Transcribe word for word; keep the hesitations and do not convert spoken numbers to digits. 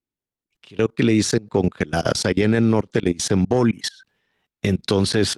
creo que le dicen congeladas, allá en el norte le dicen bolis. Entonces